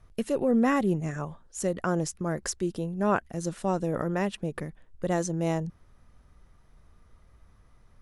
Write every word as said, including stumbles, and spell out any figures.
"If it were Mattie now," said honest Mark, speaking not as a father or matchmaker, but as a man.